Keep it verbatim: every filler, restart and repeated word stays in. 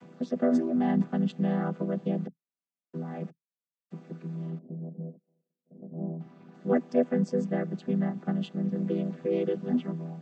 For supposing a man punished now for what he had lied. What difference is there between that punishment and being created miserable?